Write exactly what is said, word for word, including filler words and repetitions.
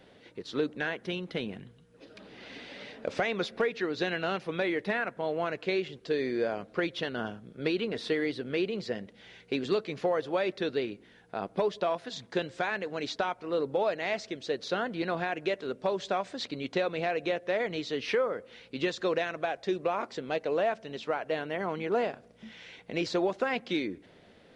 It's Luke nineteen ten. A famous preacher was in an unfamiliar town upon one occasion to uh, preach in a meeting, a series of meetings, and he was looking for his way to the uh, post office and couldn't find it when he stopped a little boy and asked him, said, "Son, do you know how to get to the post office? Can you tell me how to get there?" And he said, "Sure. You just go down about two blocks and make a left, and it's right down there on your left." And he said, "Well, thank you."